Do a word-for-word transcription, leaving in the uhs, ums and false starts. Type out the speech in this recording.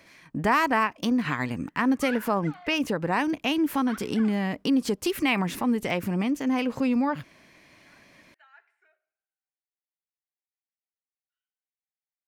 Dada in Haarlem. Aan de telefoon Peter Bruin, een van de in, uh, initiatiefnemers van dit evenement. Een hele goede morgen.